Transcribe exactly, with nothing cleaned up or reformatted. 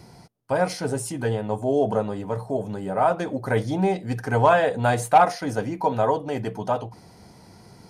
Перше засідання новообраної Верховної Ради України відкриває найстарший за віком народний депутат України.